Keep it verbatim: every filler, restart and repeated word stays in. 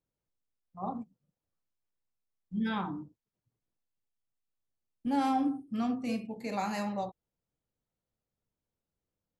Ó, não, não, não tem, porque lá é um local.